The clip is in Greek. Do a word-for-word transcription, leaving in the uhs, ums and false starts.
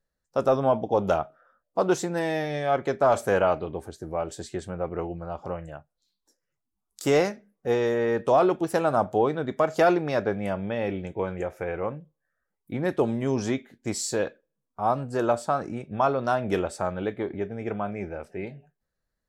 Θα τα δούμε από κοντά. Πάντως είναι αρκετά αστεράτο το φεστιβάλ σε σχέση με τα προηγούμενα χρόνια. Και ε, το άλλο που ήθελα να πω είναι ότι υπάρχει άλλη μια ταινία με ελληνικό ενδιαφέρον. Είναι το Music της Άντζελα Σαν, ή μάλλον Άγγελα Σάνελε, γιατί είναι Γερμανίδα αυτή.